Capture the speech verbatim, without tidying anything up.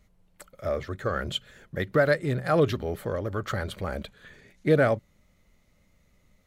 as recurrence made Greta ineligible for a liver transplant. In Alberta,